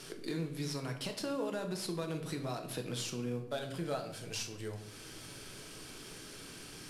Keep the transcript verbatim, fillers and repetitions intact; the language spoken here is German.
irgendwie so einer Kette oder bist du bei einem privaten Fitnessstudio? Bei einem privaten Fitnessstudio.